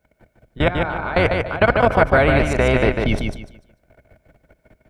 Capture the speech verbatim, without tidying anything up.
Yeah, I, I don't know if I'm ready to say that he's